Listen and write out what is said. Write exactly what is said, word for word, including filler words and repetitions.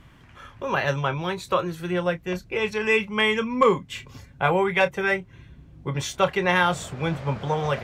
What am I out of my mind starting this video like this? Guys, it is made a mooch. Alright, what we got today? We've been stuck in the house. Wind's been blowing like a